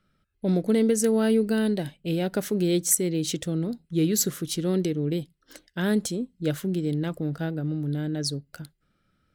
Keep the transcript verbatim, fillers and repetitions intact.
Omukulembeze wa Uganda eyakafuga ey'ekiseera ekitono ye Yusufu Kironde Lule anti yafugira ennaku nkaaga mu munaana zokka.